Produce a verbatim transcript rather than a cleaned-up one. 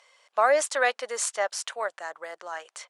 Marius directed his steps toward that red light.